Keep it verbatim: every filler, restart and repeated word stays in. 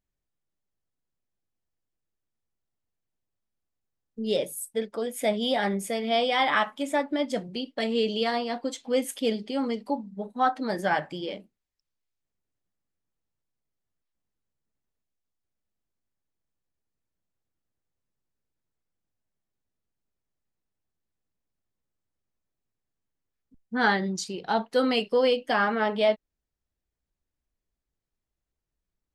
Yes, बिल्कुल सही answer है यार। आपके साथ मैं जब भी पहेलियां या कुछ क्विज खेलती हूँ मेरे को बहुत मजा आती है। हाँ जी, अब तो मेरे को एक काम आ गया।